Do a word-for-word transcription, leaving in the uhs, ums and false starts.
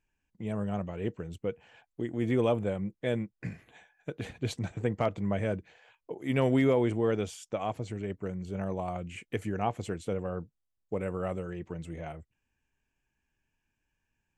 yammering on about aprons, but we, we do love them. And just another thing popped into my head. You know, we always wear this, the officers' aprons in our lodge, if you're an officer, instead of our whatever other aprons we have.